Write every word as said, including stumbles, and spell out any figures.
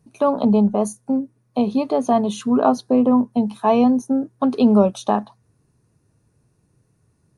Siedlung in den Westen erhielt er seine Schulausbildung in Kreiensen und Ingolstadt.